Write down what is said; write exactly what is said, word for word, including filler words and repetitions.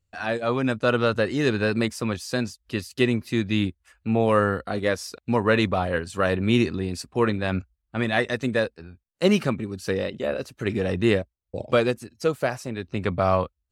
I, I wouldn't have thought about that either, but that makes so much sense. Just getting to the more, I guess, more ready buyers, right, immediately and supporting them. I mean, I, I think that any company would say, yeah, that's a pretty good idea. Yeah. But it's, it's so fascinating to think about